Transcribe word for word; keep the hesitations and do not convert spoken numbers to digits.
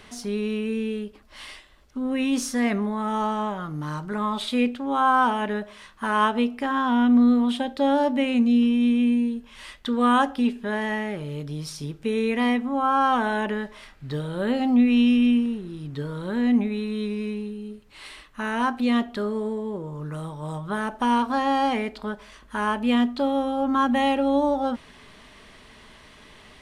Oui, c'est moi, ma blanche étoile, avec amour je te bénis. Toi qui fais dissiper les voiles de nuit, de nuit. À bientôt, l'aurore va paraître, à bientôt ma belle aurore.